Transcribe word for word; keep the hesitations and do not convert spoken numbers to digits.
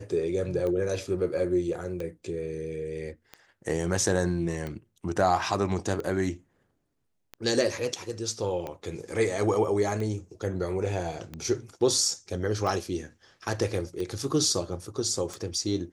جامده قوي. انا عايش في جلباب ابي. عندك آه، آه، مثلا آه، بتاع حضر منتهى ابي. لا لا، الحاجات الحاجات دي يا اسطى كان رايقه قوي قوي قوي يعني. وكان بيعملوها بش... بص، كان بيعمل شغل عالي فيها. حتى كان كان في قصه كان في قصه وفي تمثيل.